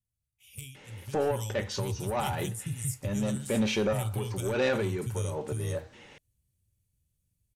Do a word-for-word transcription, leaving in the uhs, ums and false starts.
four pixels wide, and then finish it up with whatever you put over there.